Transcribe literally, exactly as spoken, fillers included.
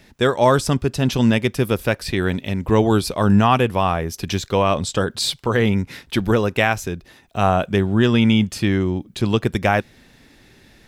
There are some potential negative effects here, and, and growers are not advised to just go out and start spraying gibberellic acid. Uh, they really need to to look at the guide.